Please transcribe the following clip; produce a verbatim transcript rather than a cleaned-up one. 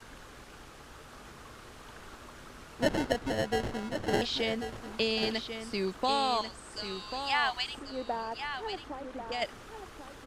Mission in Sioux Falls. Yeah, waiting. Yeah, waiting to get